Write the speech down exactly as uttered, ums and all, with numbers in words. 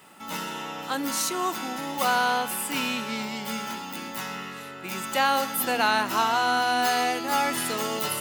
unsure who I'll see. These doubts that I hide are so